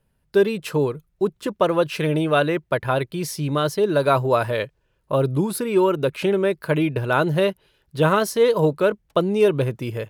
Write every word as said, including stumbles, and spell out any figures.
उत्तरी छोर उच्च पर्वतश्रेणी वाले पठार की सीमा से लगा हुआ है, और दूसरी ओर दक्षिण में खड़ी ढलान है जहाँ से होकर पन्नियर बहती है।